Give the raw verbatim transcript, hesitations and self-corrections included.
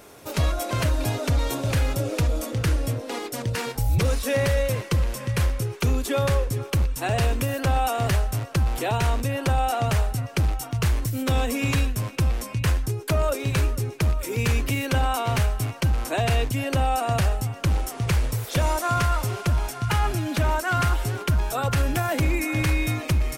मुझे तू जो है मिला, क्या मिला नहीं कोई भी गिला है गिला। जाना अनजाना अब नहीं